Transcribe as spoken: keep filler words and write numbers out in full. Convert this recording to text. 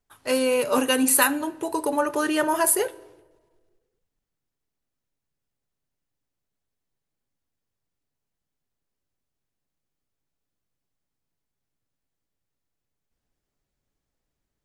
eh, organizando un poco cómo lo podríamos hacer.